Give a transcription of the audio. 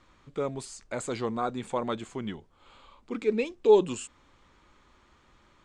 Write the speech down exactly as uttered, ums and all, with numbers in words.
essa jornada em forma de funil? Porque nem todos